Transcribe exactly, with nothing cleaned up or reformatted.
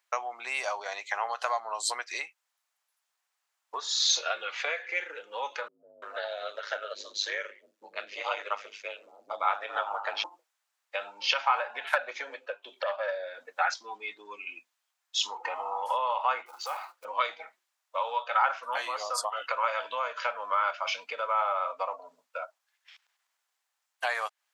دربهم ليه او يعني كان هو تبع منظمه ايه؟ بص انا فاكر ان هو كان دخل الاسانسير وكان في هايدرا في الفيلم، فبعدين لما كان كان شاف على ايدين حد فيهم التاتو بتاع بتاع اسمهم ايه دول، اسمه كانوا اه هايدرا صح؟ كانوا هايدرا، فهو كان عارف ان هم أيوة اصلا كانوا هياخدوها يتخانقوا معاه، فعشان كده بقى ضربهم وبتاع. ايوه